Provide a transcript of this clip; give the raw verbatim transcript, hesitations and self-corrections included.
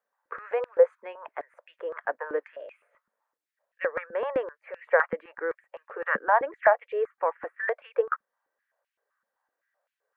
Improving listening and speaking abilities. The remaining two strategy groups included learning strategies for facilitating